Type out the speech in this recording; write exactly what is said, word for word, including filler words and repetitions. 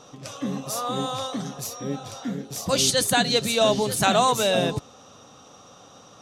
پشت سر یه بیابون سرابه.